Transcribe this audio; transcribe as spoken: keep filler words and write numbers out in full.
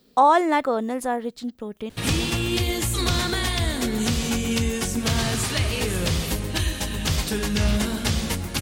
All nut kernels are rich in protein. He is my man, he is my slave to love.